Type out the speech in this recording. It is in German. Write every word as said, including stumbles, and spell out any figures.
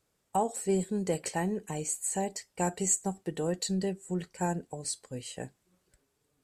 Auch während der Kleinen Eiszeit gab es noch bedeutende Vulkanausbrüche.